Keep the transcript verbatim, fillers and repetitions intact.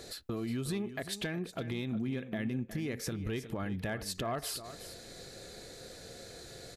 So using extend, again we are adding three axle breakpoint that starts